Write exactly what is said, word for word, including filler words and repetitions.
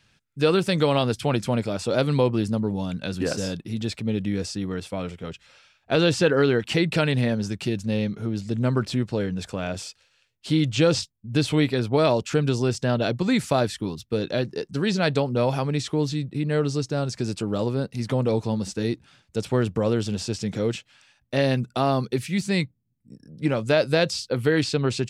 The other thing going on in this twenty twenty class, so Evan Mobley is number one, as we yes. said. He just committed to U S C where his father's a coach. As I said earlier, Cade Cunningham is the kid's name, who is the number two player in this class. He just, this week as well, trimmed his list down to, I believe, five schools. But I, the reason I don't know how many schools he, he narrowed his list down is because it's irrelevant. He's going to Oklahoma State. That's where his brother's an assistant coach. And um, if you think, you know, that that's a very similar situation